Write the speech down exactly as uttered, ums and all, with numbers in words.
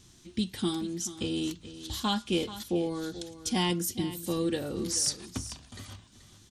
becomes a pocket for tags and photos.